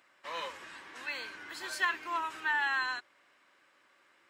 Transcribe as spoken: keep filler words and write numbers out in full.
وي باش نشاركوهم